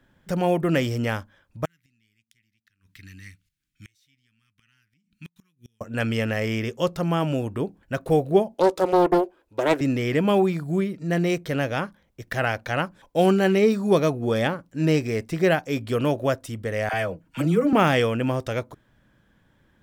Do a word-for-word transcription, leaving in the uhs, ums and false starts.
ta maundu na ihenya. Mbarathi nĩ ĩrĩ kĩririkano kĩnene. Meciria ma mbarathi makoragwo na mĩena ĩrĩ o ta ma mũndũ, na koguo o ta mũndũ mbarathi nĩ ĩrĩ mawĩigwi na nĩ ĩkenaga, ĩkarakara, ona nĩ ĩiguaga guoya na ĩgetigĩra ĩngĩona ũgwati mbere yayo. Maniũrũ mayo nĩ mahotaga